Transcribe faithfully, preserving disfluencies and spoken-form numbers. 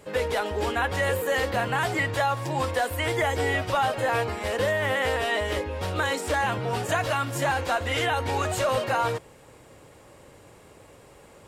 Peke yangu nateseka, najitafuta, sijajipata, nielewe. Maisha yangu mchaka mchaka bila kuchoka.